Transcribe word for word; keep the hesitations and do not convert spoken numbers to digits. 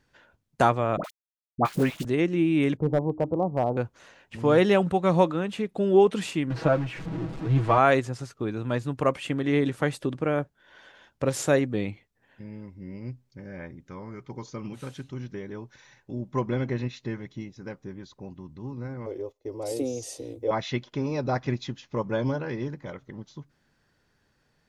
Tava na frente dele e ele precisava lutar pela vaga. Tipo, uhum. ele é um pouco arrogante com outros times, sabe? Tipo, rivais, essas coisas. Mas no próprio time ele, ele faz tudo pra, pra sair bem. Uhum. É, então eu tô gostando muito da atitude dele. Eu, o problema que a gente teve aqui, você deve ter visto com o Dudu, né? Eu fiquei mais. Sim, sim. Eu achei que quem ia dar aquele tipo de problema era ele, cara. Fiquei muito surpreso.